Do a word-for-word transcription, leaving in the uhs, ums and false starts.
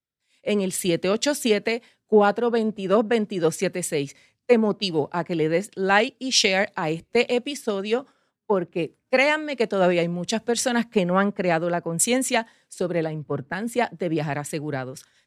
en el siete ocho siete, cuatro dos dos, dos dos siete seis. Te motivo a que le des like y share a este episodio porque créanme que todavía hay muchas personas que no han creado la conciencia sobre la importancia de viajar asegurados.